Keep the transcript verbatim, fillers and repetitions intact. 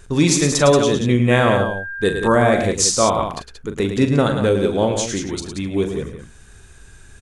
The least intelligent knew now that Bragg had stopped, but they did not know that Longstreet was to be with him.